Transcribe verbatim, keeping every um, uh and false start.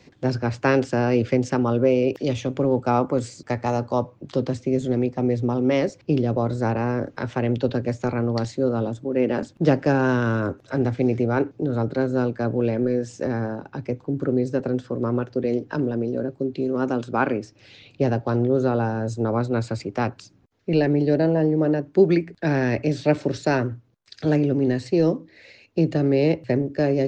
desgastant-se i fent-se malbé, i això provocava pues, que cada cop tot estigués una mica més malmès, i llavors ara farem tota aquesta renovació de les voreres, ja que, en definitiva, nosaltres el que volem és eh, aquest compromís de transformar Martorell amb la millora contínua dels barris i adequant-los a les noves necessitats. I la millora en l'enllumenat públic eh, és reforçar la il·luminació, i també fem que hi